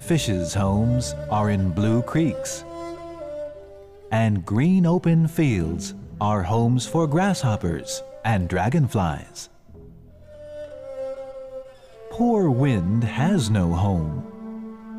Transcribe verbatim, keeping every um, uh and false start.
Fishes' homes are in blue creeks, and green open fields are homes for grasshoppers and dragonflies. Poor wind has no home,